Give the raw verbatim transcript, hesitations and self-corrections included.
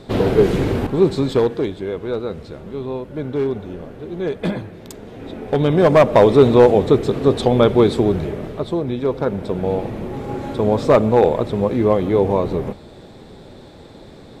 对决不是直球对决，不要这样讲，就是说面对问题嘛，因为我们没有办法保证说哦，这这这从来不会出问题嘛，啊，出问题就看怎么怎么善后啊，怎么预防以后发生。